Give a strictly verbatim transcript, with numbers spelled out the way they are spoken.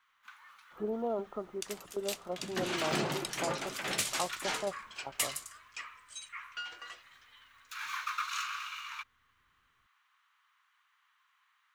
Filme und Computerspiele fressen den meisten Speicher auf der Festplatte.